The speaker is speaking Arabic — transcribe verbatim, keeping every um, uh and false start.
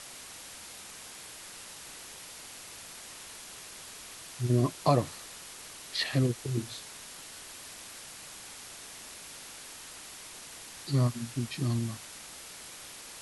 إنما قرف، مش حلو خالص. يا رب إن شاء الله.